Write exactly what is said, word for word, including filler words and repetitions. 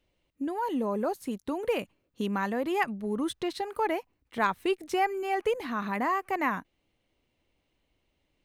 ᱱᱚᱶᱟ ᱞᱚᱞᱚ ᱥᱤᱛᱩᱝ ᱨᱮ ᱦᱤᱢᱟᱞᱚᱭ ᱨᱮᱭᱟᱜ ᱵᱩᱨᱩ ᱥᱴᱮᱥᱚᱱ ᱠᱚᱨᱮ ᱴᱨᱟᱯᱷᱤᱠ ᱡᱮᱹᱢ ᱧᱮᱞᱛᱮᱧ ᱦᱟᱦᱟᱲᱟ ᱟᱠᱟᱱᱟ !